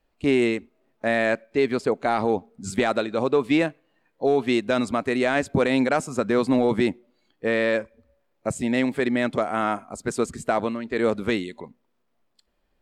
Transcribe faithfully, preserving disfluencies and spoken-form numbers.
que é, teve o seu carro desviado ali da rodovia, houve danos materiais, porém, graças a Deus, não houve é, assim, nenhum ferimento às pessoas que estavam no interior do veículo.